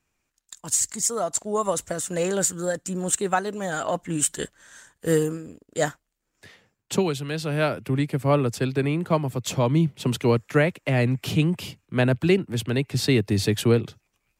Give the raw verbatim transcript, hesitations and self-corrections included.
og sidder og truer vores personale og så videre, at de måske var lidt mere oplyste. Øh, ja. To sms'er her, du lige kan forholde dig til. Den ene kommer fra Tommy, som skriver, drag er en kink. Man er blind, hvis man ikke kan se, at det er seksuelt.